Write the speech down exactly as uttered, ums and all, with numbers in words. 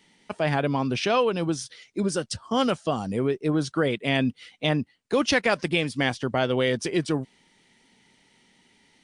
I had him on the show, and it was it was a ton of fun. It was it was great. And and go check out the Games Master, by the way. It's it's a